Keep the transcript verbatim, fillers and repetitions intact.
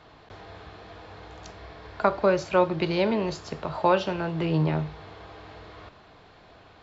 какой срок беременности похожа на дыня